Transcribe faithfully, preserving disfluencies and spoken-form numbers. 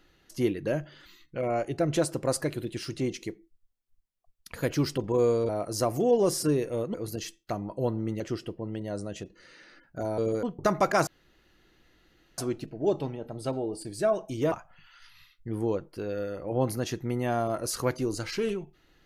постели, да, и там часто проскакивают эти шутеечки. Хочу, чтобы за волосы, ну, значит, там он меня, хочу, чтобы он меня, значит, ну, там показывают, типа, вот он меня там за волосы взял, и я, вот, он, значит, меня схватил за шею,